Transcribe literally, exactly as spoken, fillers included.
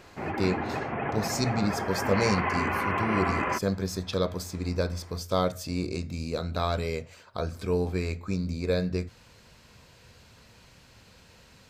e possibili spostamenti futuri, sempre se c'è la possibilità di spostarsi e di andare altrove, quindi rende